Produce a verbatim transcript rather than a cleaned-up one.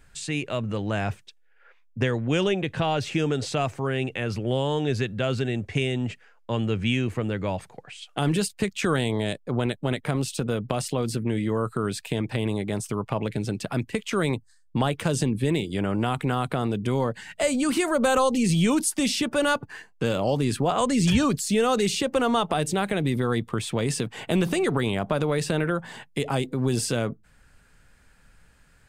of the left. They're willing to cause human suffering as long as it doesn't impinge on the view from their golf course. I'm just picturing it when it, when it comes to the busloads of New Yorkers campaigning against the Republicans. And t- I'm picturing my cousin Vinny, you know, knock, knock on the door. Hey, you hear about all these utes they're shipping up? The, all these well, all these utes, you know, they're shipping them up. It's not going to be very persuasive. And the thing you're bringing up, by the way, Senator, I was... Uh,